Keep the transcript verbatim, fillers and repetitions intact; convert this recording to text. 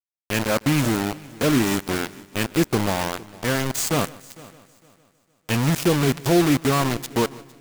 and Abihu, Eleazar, and Ithamar, Aaron's sons. And you shall make holy garments for